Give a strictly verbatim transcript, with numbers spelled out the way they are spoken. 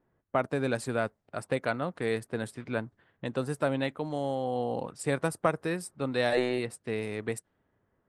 parte de la ciudad azteca, ¿no? Que es Tenochtitlan. Entonces también hay como ciertas partes donde hay este